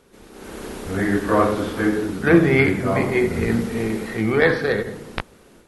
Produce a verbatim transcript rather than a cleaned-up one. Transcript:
I think across the states. No, the, the in, in U S A,